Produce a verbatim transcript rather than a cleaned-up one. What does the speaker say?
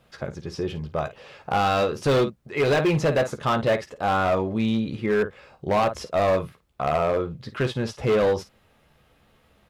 kinds of decisions. But uh, so you know, that being said, that's the context. Uh, we hear lots of uh, Christmas tales